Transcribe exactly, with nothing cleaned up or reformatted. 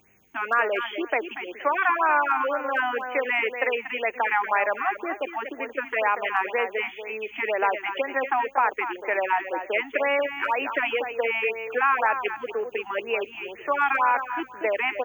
naționale și pe Timișoara. În cele trei zile care au mai rămas, este posibil să se amenajeze și celelalte centre sau parte din celelalte centre. Aici este clar atributul primăriei Timișoara, cât de repede